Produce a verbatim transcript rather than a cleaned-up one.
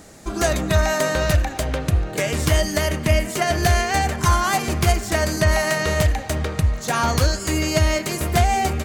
Geceler geceler ay geceler Çalı üyemizde